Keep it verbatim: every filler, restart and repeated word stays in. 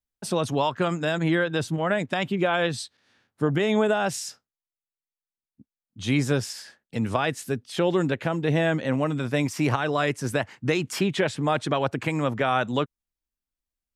So let's welcome them here this morning. Thank you guys for being with us. Jesus invites the children to come to him, and one of the things he highlights is that they teach us much about what the kingdom of God looks like.